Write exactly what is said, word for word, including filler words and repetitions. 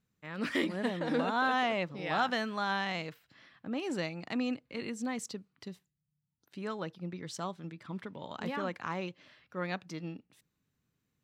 And like living life, yeah. loving life. Amazing. I mean, it is nice to to feel like you can be yourself and be comfortable. I yeah. feel like I, growing up, didn't